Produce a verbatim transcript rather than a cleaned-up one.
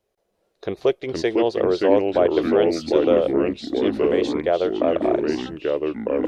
Conflicting, Conflicting signals are resolved by difference to the information gathered by the eyes.